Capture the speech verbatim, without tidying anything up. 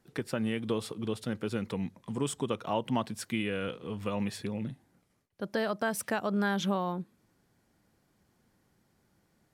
keď sa niekto kto stane prezidentom v Rusku, tak automaticky je veľmi silný. Toto je otázka od nášho